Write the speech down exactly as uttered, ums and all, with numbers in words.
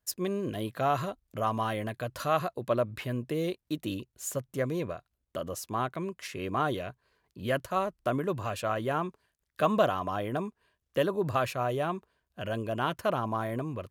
अस्मिन् नैकाः रामायणकथाः उपलभ्यन्ते इति सत्यमेव तदस्माकं क्षेमाय यथा तमिळुभाषायां कम्बरामायणं तेलुगुभाषायां रङ्गनाथरामायणं वर्